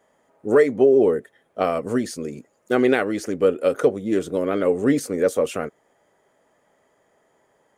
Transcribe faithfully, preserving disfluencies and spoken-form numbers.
Ray Borg uh, recently. I mean, not recently, but a couple years ago. And I know recently, that's what I was trying to